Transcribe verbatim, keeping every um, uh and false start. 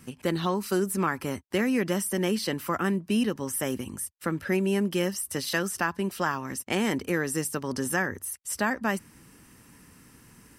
than Whole Foods Market. They're your destination for unbeatable savings, from premium gifts to show-stopping flowers and irresistible desserts. Start by